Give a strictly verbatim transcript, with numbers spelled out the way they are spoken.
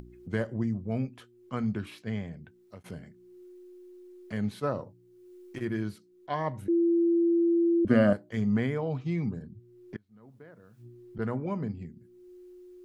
that we won't understand a thing. And so it is obvious that a male human is no better than a woman human.